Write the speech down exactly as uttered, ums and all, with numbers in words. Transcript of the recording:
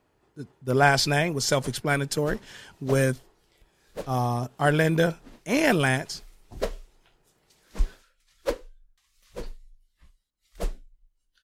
the, the last name was self-explanatory with uh, Arlinda and Lance.